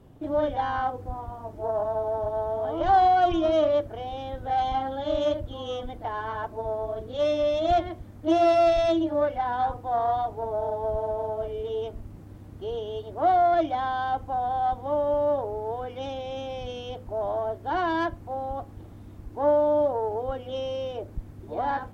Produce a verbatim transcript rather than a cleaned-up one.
Воює при великім таборі, кінь гуляв по волі, кінь гуляв по волі, козак по волі, як